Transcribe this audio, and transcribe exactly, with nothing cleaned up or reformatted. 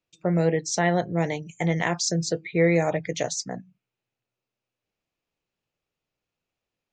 promoted silent running and an absence of periodic adjustment.